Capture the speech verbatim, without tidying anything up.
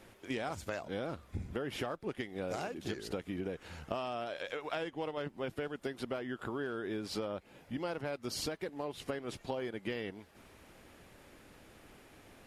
Yeah, spell. Yeah, very sharp-looking uh, Jim Stuckey today. Uh, I think one of my, my favorite things about your career is uh, you might have had the second most famous play in a game